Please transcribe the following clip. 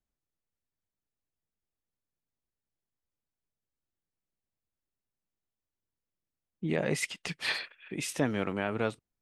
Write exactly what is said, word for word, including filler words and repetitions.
Ya eski tip istemiyorum ya, biraz